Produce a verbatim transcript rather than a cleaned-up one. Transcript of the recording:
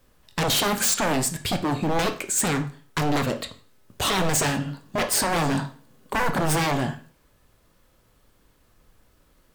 and share the stories of the people who make, sing and live it. Parmesan, mozzarella, gorgonzola,